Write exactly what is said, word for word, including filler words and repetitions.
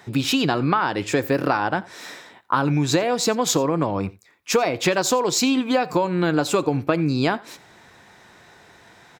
vicina al mare, cioè Ferrara. Al museo siamo solo noi, cioè c'era solo Silvia con la sua compagnia.